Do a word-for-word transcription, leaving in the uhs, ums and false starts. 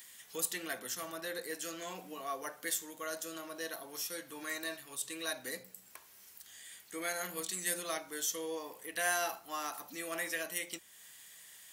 Hosting লাগবে। So আমাদের এর জন্য ওয়ার্ডপ্রেস শুরু করার জন্য আমাদের অবশ্যই ডোমেইন অ্যান্ড হোস্টিং লাগবে। ডোমেইন অ্যান্ড হোস্টিং যেহেতু লাগবে, সো এটা আপনি অনেক জায়গা থেকে